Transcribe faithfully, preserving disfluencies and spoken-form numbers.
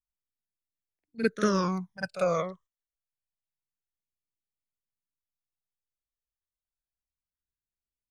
Betul betul.